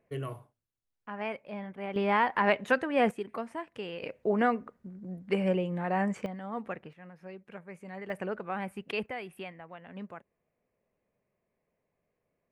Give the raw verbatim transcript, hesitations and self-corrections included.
que no. A ver, en realidad, a ver, yo te voy a decir cosas que uno desde la ignorancia, ¿no? Porque yo no soy profesional de la salud, que vamos a decir, ¿qué está diciendo? Bueno, no importa.